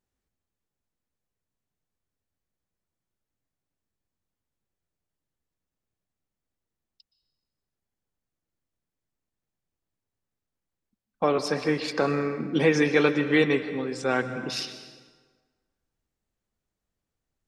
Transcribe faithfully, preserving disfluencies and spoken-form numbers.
Aber tatsächlich, dann lese ich relativ wenig, muss ich sagen. Ich,